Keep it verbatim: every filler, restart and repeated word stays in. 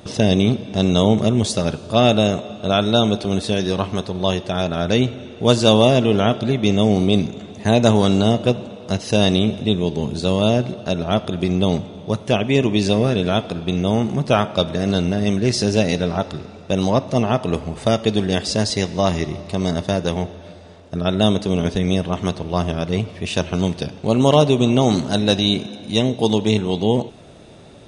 الثاني النوم المستغرق. قال العلامة ابن سعدي رحمة الله تعالى عليه: وزوال العقل بنوم، هذا هو الناقض الثاني للوضوء، زوال العقل بالنوم. والتعبير بزوال العقل بالنوم متعقب، لأن النائم ليس زائل العقل بل مغطى عقله فاقد لإحساسه الظاهري، كما أفاده العلامة ابن عثيمين رحمة الله عليه في شرح الممتع. والمراد بالنوم الذي ينقض به الوضوء